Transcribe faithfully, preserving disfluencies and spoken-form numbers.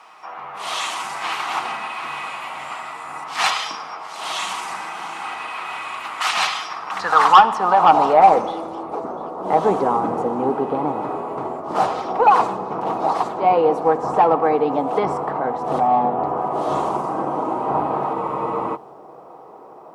To the ones who live on the edge, every dawn is a new beginning. Each day is worth celebrating in this cursed land.